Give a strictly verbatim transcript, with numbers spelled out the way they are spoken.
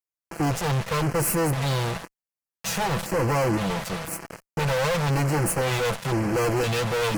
which encompasses the truth of all religions. In all religions say you have to love your neighbor as